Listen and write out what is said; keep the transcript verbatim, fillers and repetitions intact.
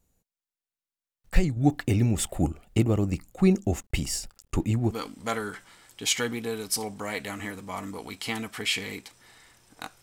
Ka iwuok Elimu School, idwaro the Queen of Peace to iwuok. But better distributed, it's a little bright down here at the bottom, but we can appreciate